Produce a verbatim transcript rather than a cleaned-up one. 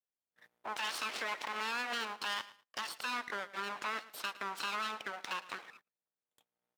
Desafortunadamente, este documento se conserva incompleto.